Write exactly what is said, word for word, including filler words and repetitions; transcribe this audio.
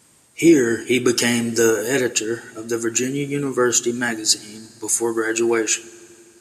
Here he became the editor of the Virginia University Magazine before graduation.